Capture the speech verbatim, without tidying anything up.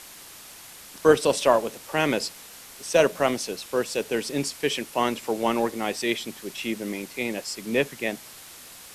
First, I'll start with a premise, a set of premises. First, that there's insufficient funds for one organization to achieve and maintain a significant